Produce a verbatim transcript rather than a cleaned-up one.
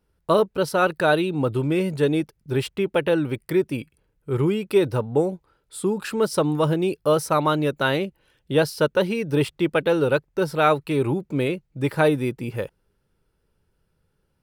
अप्रसारकारी मधुमेह जनित दृष्टिपटल विकृति, रुई के धब्बों, सूक्ष्म संवहनी असामान्यताएं या सतही दृष्टिपटल रक्तस्राव के रूप में दिखाई देती है।